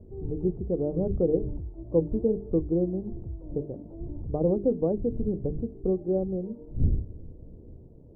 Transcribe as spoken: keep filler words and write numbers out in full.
নির্দেশিকা ব্যবহার করে কম্পিউটার প্রোগ্রামিং শেখেন। বারো বছর বয়সে তিনি বেসিক প্রোগ্রামিং